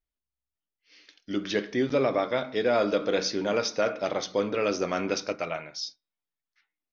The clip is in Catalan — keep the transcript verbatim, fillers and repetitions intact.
L'objectiu de la vaga era el de pressionar l'Estat a respondre a les demandes catalanes.